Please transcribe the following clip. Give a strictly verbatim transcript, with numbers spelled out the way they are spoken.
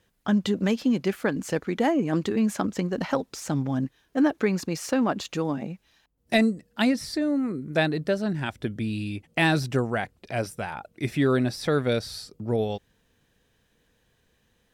I'm do- making a difference every day. I'm doing something that helps someone. And that brings me so much joy. And I assume that it doesn't have to be as direct as that. If you're in a service role,